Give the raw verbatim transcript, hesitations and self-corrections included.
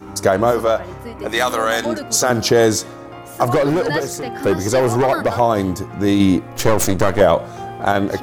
It's game over. At the other end, Sanchez. I've got a little bit of sympathy because I was right behind the Chelsea dugout, and